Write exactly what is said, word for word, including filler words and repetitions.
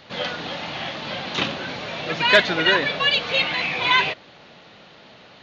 That's the catch of the day.